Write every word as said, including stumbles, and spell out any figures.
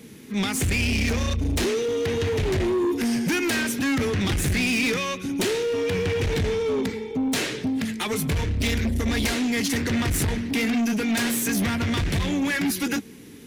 My C E O, ooh, the master of my C E O, ooh. I was broken from a young age, taking my soak into the masses, writing my poems for the